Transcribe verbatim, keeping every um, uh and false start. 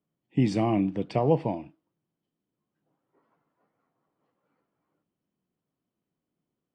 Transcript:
He's on the telephone.